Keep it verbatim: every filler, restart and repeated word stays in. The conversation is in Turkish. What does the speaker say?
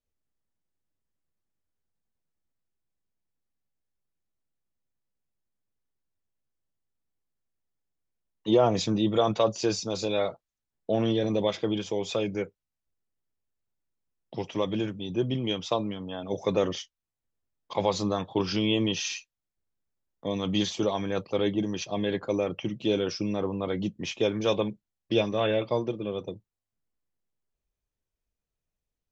Yani şimdi İbrahim Tatlıses mesela onun yerinde başka birisi olsaydı kurtulabilir miydi? Bilmiyorum, sanmıyorum yani. O kadar kafasından kurşun yemiş. Ona bir sürü ameliyatlara girmiş. Amerikalar, Türkiye'ler, şunlar bunlara gitmiş gelmiş. Adam bir anda ayağa kaldırdılar adam.